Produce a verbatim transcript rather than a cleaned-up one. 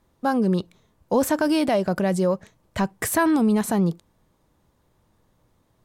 番組大阪芸大学ラジをたくさんの皆さんに